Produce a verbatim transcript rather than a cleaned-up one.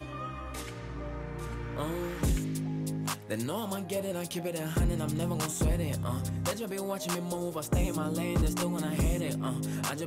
Uh, they know I'ma get it, I keep it at hundred, I'm never gon' sweat it. Uh, they just be watching me move, I stay in my lane, they still gonna hate it. Uh, I just